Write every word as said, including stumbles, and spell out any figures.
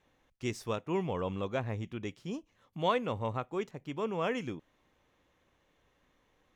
কেঁচুৱাটোৰ মৰমলগা হাঁহিটো দেখি মই নহঁহাকৈ থাকিব নোৱাৰিলোঁ